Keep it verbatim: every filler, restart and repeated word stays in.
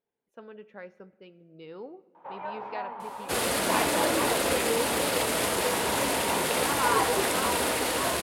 someone to try something new. Maybe you've got a picky